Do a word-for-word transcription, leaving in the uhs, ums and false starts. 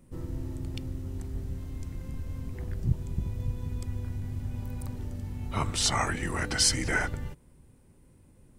I'm sorry you had to see that.